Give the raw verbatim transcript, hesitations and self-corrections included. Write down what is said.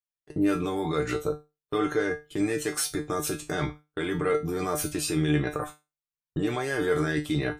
Ни одного гаджета. Только Kinetix пятнадцать эм, калибра двенадцать и семь миллиметров. Не моя верная Киня.